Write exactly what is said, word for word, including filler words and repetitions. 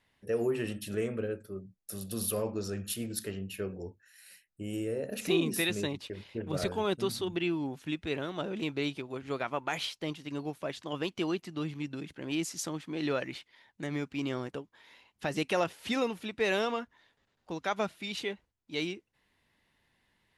Até hoje a gente lembra do- dos, dos jogos antigos que a gente jogou. E é- acho que é Sim, isso mesmo interessante. que, que Você vale. comentou Uhum. sobre o fliperama, eu lembrei que eu jogava bastante o Tengen Fight noventa e oito e dois mil e dois. Pra mim, esses são os melhores, na minha opinião. Então, fazia aquela fila no fliperama, colocava a ficha, e aí